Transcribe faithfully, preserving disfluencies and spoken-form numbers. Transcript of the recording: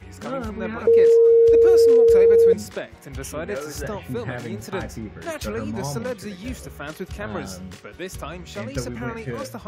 He's coming oh, from their blankets. The person walked over to inspect and decided to start filming the incident. Naturally, the celebs are used to fans with cameras, um, but this time, Charlize apparently asked the